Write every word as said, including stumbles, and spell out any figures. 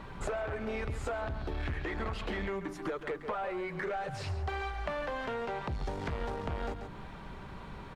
Царница игрушки любит с плеткой поиграть.